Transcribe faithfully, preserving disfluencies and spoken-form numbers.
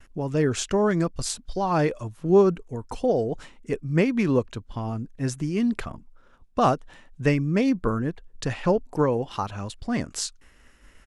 while they are storing up a supply of wood or coal, it may be looked upon as the income, but they may burn it to help grow hothouse plants.